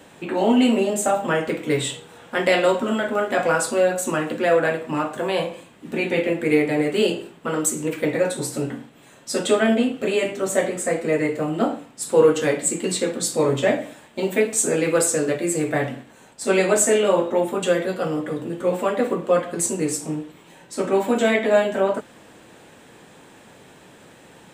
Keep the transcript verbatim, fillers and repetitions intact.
It only means of multiplication, అంటే లోపల ఉన్నటువంటి ఆ ప్లాస్మోడైనమిక్స్ మల్టిప్లై అవ్వడానికి మాత్రమే ప్రీ పేటెంట్ పీరియడ్ అనేది మనం సిగ్నిఫికెంట్గా చూస్తుంటాం. సో చూడండి, ప్రీ ఎరిథ్రోసైటిక్ సైకిల్ ఏదైతే ఉందో sporozoite, sickle shaped sporozoite infects liver cell, that is hepatic. So liver సెల్లో ట్రోఫోజాయిడ్గా కన్వర్ట్ అవుతుంది. ట్రోఫో అంటే ఫుడ్ పార్టికల్స్ని తీసుకుంది. సో ట్రోఫోజాయిడ్గా అయిన తర్వాత